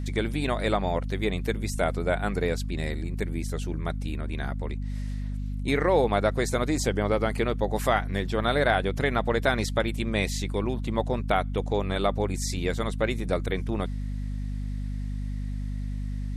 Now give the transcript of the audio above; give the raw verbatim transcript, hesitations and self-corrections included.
Il vino e la morte, viene intervistato da Andrea Spinelli, intervista sul Mattino di Napoli. In Roma, da questa notizia abbiamo dato anche noi poco fa nel giornale radio, tre napoletani spariti in Messico, l'ultimo contatto con la polizia, sono spariti dal trentuno